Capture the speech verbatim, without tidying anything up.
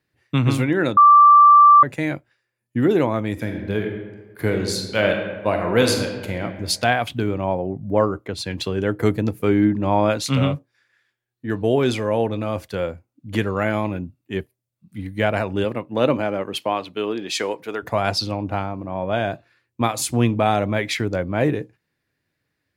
Because mm-hmm. when you're in a camp, you really don't have anything to do. Because at like a resident camp, the staff's doing all the work, essentially. They're cooking the food and all that stuff. Mm-hmm. Your boys are old enough to get around, and if you got to live, let them have that responsibility to show up to their classes on time and all that. Might swing by to make sure they made it.